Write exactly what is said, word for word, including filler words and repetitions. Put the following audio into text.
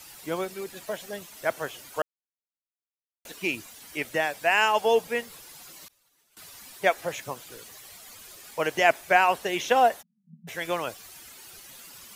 You know what I mean with this pressure thing? That pressure is the key. If that valve opens, that pressure comes through. But if that valve stays shut, pressure ain't going away.